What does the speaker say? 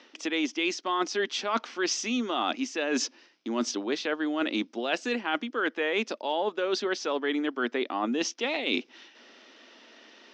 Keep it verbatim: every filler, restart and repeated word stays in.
Today's day sponsor, Chuck Frasima. He says he wants to wish everyone a blessed happy birthday to all of those who are celebrating their birthday on this day.